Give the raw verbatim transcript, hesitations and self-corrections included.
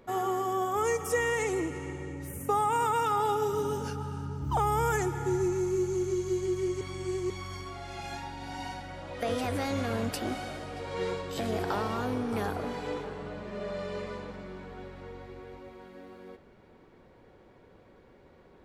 They have anointing. They all know.